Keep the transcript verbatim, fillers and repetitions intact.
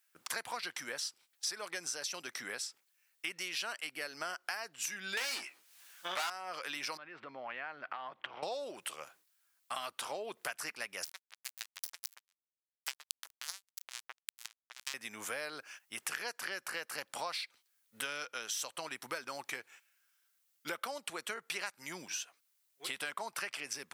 très proche de Q S. C'est l'organisation de Q S. Et des gens également adulés hein? par les journalistes de Montréal, entre autres, entre autres, Patrick Lagacé. Des nouvelles. Il est très, très, très, très proche de euh, Sortons les poubelles. Donc, euh, le compte Twitter Pirate News, oui. qui est un compte très crédible.